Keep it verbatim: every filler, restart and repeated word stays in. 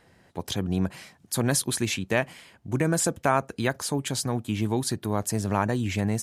potřebným. Co dnes uslyšíte, budeme se ptát, jak současnou tíživou situaci zvládají ženy